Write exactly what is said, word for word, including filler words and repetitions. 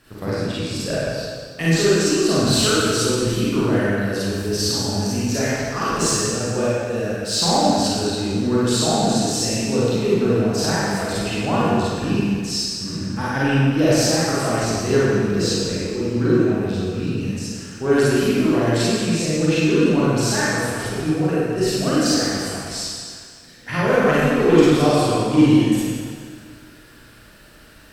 for Christ and Jesus says. And so it seems on the surface what the Hebrew writer does with this psalm is the exact opposite of what the psalmist was doing, where the psalmist is saying, look, you didn't really want sacrifice, what you wanted was obedience. Mm-hmm. I mean, yes, sacrifice is there when you disobey, but what you really wanted is obedience. Whereas the Hebrew writer seems to be saying what you really wanted was sacrifice, but you wanted this one sacrifice. However, I think the which was also obedient.